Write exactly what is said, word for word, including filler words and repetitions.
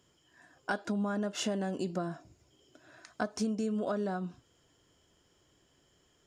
at humanap siya ng iba at hindi mo alam